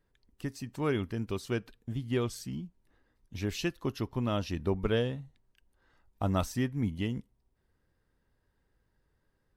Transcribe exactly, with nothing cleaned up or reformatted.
Keď si tvoril tento svet, videl si, že všetko, čo konáš, je dobré a na siedmy deň